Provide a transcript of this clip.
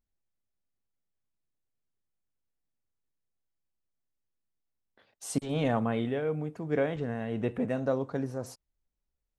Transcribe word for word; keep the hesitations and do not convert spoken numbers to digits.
Sim, é uma ilha muito grande, né? E dependendo da localização.